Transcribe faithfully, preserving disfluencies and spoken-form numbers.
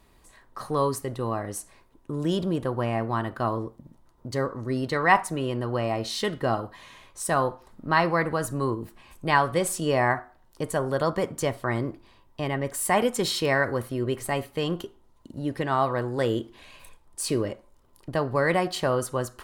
close the doors, lead me the way I want to go, di- redirect me in the way I should go. So my word was move. Now this year, it's a little bit different, and I'm excited to share it with you because I think you can all relate to it. The word I chose was